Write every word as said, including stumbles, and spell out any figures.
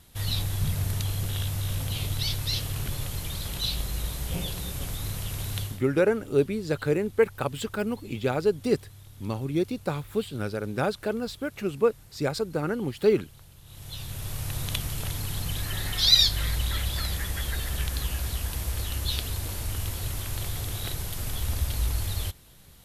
بلڈرن آبی ذخیرن پیٹھ قبضہٕ کرنک اجازت دتھ ماحولیٲتی تحفظ نظر انداز کرنس پیٹھ چھس بہٕ سیاست دانن مشتعل۔